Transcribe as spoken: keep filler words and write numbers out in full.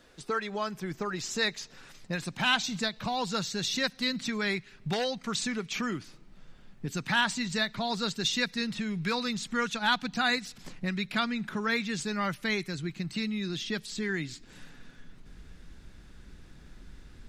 thirty-one through thirty-six, and it's a passage that calls us to shift into a bold pursuit of truth. It's a passage that calls us to shift into building spiritual appetites and becoming courageous in our faith as we continue the Shift series.